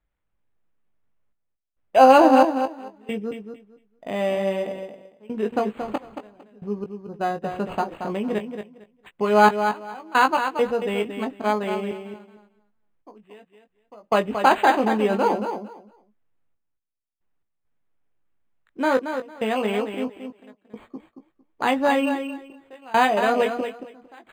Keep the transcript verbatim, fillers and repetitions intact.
Aham. É, são, são dos da, dessa sala são bem grandes. Tipo, eu amava a coisa deles, mas pra ler. Pode despachar que eu não lia, não. Não, não, eu ia ler, eu, mas aí, sei lá, era leitura.